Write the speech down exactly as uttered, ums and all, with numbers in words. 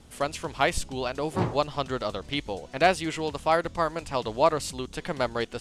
friends from high school, and over one hundred other people. And as usual, the fire department held a water salute to commemorate the